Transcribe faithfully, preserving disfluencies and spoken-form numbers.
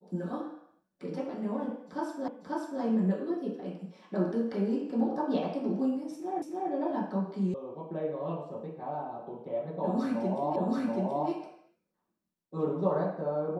nữa. Thì chắc là nếu là cosplay, cosplay mà nữ thì phải đầu tư cái cái bộ tóc giả, cái bộ wing ấy, rất, rất, rất, rất là cầu kỳ. Ừ, cosplay nó là một sở thích khá là tốn kém đấy cậu. Đúng rồi, kiến thức, đúng rồi, kiến thức. Ừ đúng rồi đấy,